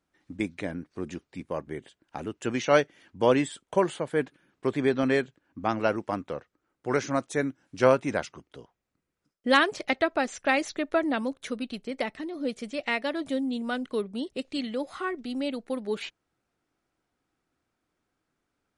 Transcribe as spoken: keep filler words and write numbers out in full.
বিজ্ঞান প্রযুক্তি পর্বের আলোচ্য বিষয় বরিস কোলসফের প্রতিবেদনের বাংলা রূপান্তর পড়ে শোনাচ্ছেন জয়তী দাশগুপ্ত। লাঞ্চ অ্যাটপ আর স্কাইস্ক্রেপার নামক ছবিটিতে দেখানো হয়েছে যে এগারো জন নির্মাণ কর্মী একটি লোহার বিমের উপর বসে